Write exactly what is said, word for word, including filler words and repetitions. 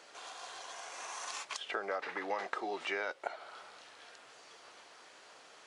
This turned out to be one cool jet.